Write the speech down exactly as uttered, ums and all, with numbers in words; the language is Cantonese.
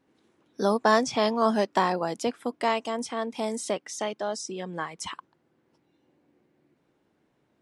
老闆請我去大圍積福街間餐廳食西多士飲奶茶